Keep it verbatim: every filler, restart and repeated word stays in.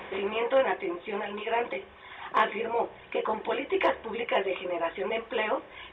procedimiento en atención al migrante. Afirmó que con políticas públicas de generación de empleo